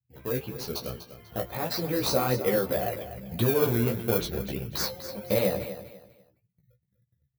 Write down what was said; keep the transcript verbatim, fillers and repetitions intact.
braking system, a passenger side airbag, door reinforcement beams, and